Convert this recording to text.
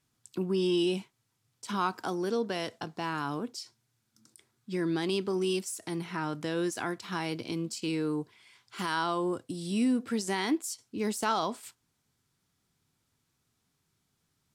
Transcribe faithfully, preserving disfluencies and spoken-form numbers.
we talk a little bit about your money beliefs and how those are tied into how you present yourself